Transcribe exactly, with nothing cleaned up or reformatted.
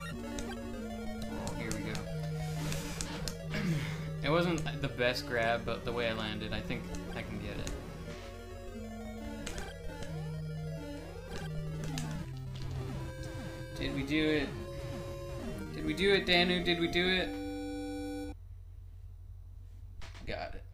Oh, here we go. It wasn't the best grab, but the way I landed, I think I can get it. Did we do it? Did we do it, Danu? Did we do it? Got it.